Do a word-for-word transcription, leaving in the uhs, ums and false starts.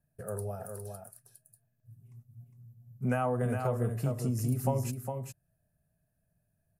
or left. Or left. Now we're going to cover P T Z function. function.